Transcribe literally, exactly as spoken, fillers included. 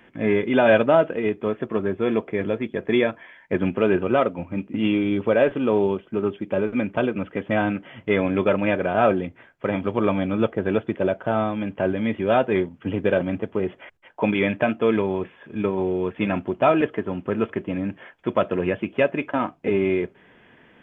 Eh, y la verdad, eh, todo este proceso de lo que es la psiquiatría es un proceso largo. Y fuera de eso, los, los hospitales mentales no es que sean eh, un lugar muy agradable. Por ejemplo, por lo menos lo que es el hospital acá mental de mi ciudad, eh, literalmente pues conviven tanto los, los inamputables, que son pues los que tienen su patología psiquiátrica, eh,